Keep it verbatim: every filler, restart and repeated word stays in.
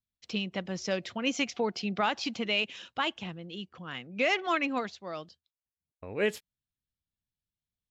fifteenth episode twenty-six fourteen, brought to you today by Kevin Equine. Good morning, Horse World. Oh, it's